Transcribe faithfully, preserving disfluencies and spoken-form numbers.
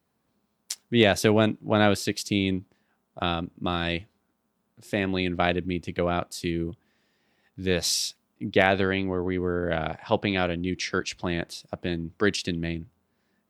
but yeah, so when, when I was sixteen, um, my family invited me to go out to this gathering where we were uh, helping out a new church plant up in Bridgeton, Maine.